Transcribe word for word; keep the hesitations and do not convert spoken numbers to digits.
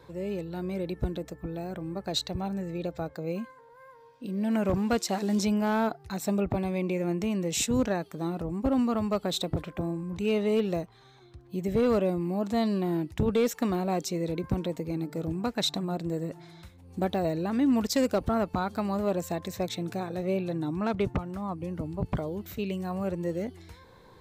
இது எல்லாமே ரெடி பண்ணுறதுக்குள்ளே ரொம்ப கஷ்டமாக இருந்தது வீடை பார்க்கவே. இன்னொன்று ரொம்ப சேலஞ்சிங்காக அசம்பிள் பண்ண வேண்டியது வந்து இந்த ஷூ ரேக் தான். ரொம்ப ரொம்ப ரொம்ப கஷ்டப்பட்டுட்டோம், முடியவே இல்லை. இதுவே ஒரு மோர் தென் டூ டேஸ்க்கு மேலே ஆச்சு இது ரெடி பண்ணுறதுக்கு. எனக்கு ரொம்ப கஷ்டமாக இருந்தது. பட் அது எல்லாமே முடித்ததுக்கப்புறம் அதை பார்க்கும் போது வர சாட்டிஸ்ஃபேக்ஷனுக்கு அளவே இல்லை. நம்மளும் அப்படி பண்ணோம் அப்படின்னு ரொம்ப ப்ரவுட் ஃபீலிங்காகவும் இருந்தது.